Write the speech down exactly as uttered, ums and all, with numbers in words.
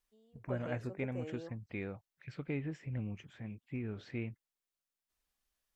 Y pues Bueno, eso eso que tiene te mucho digo. sentido. Eso que dices tiene mucho sentido, sí.